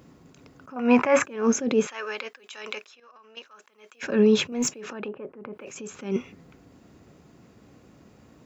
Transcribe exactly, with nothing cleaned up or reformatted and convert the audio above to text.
Commuters can also decide whether to join the queue or make alternative arrangements before they get to the taxi stand.